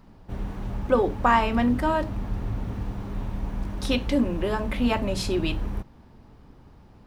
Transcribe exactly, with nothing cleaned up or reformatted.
ปลูกไปมันก็คิดถึงเรื่องเครียดในชีวิต